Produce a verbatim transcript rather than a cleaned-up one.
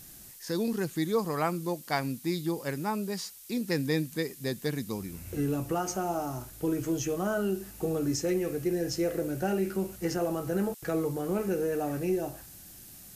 según refirió Rolando Cantillo Hernández, intendente del territorio. La plaza polifuncional con el diseño que tiene el cierre metálico, esa la mantenemos. Carlos Manuel, desde la avenida